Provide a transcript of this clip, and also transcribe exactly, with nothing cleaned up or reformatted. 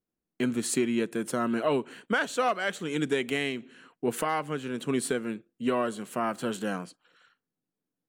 in the city at that time. And, oh, Matt Schaub actually ended that game with five hundred twenty-seven yards and five touchdowns.